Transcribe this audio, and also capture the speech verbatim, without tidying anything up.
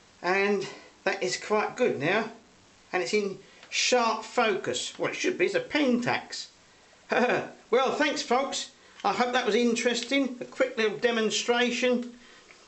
and that is quite good now, and it's in sharp focus. Well, it should be, it's a Pentax. Well, thanks folks, I hope that was interesting, a quick little demonstration